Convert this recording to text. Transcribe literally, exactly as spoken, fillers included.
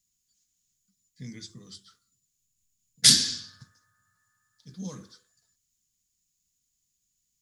Fingers crossed. It worked.